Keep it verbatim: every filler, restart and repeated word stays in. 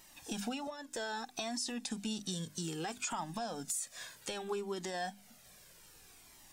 If we want the answer to be in electron volts, then we would uh,